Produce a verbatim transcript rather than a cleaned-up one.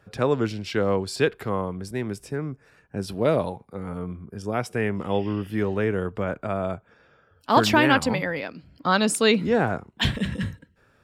television show, sitcom. His name is Tim as well. Um, his last name I'll reveal later, but uh, I'll try now, not to marry him, honestly. Yeah.